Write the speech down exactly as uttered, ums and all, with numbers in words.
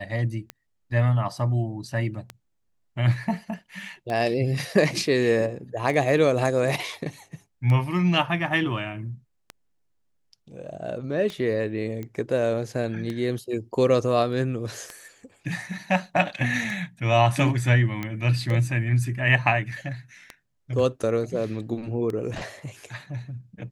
هادي، دايما أعصابه سايبة. يعني ماشي. دي حاجة حلوة ولا حاجة وحشة؟ المفروض إنها حاجة حلوة يعني. ماشي يعني كده، مثلا يجي يمسك الكورة تقع منه. تبقى أعصابه سايبة، ما يقدرش مثلا يمسك أي حاجة. توتر مثلا من الجمهور ولا حاجة.